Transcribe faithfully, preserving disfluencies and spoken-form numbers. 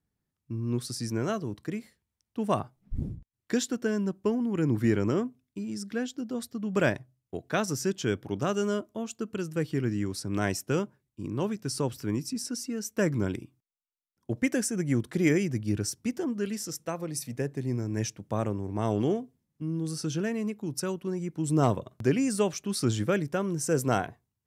Но с изненада открих това. Къщата е напълно реновирана и изглежда доста добре. Оказа се, че е продадена още през две хиляди и осемнадесета и новите собственици са си я стегнали. Опитах се да ги открия и да ги разпитам дали са ставали свидетели на нещо паранормално, но за съжаление никой от селото не ги познава. Дали изобщо са живели там не се знае.